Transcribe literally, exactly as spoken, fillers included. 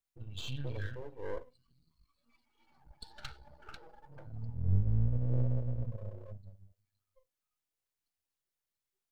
She there.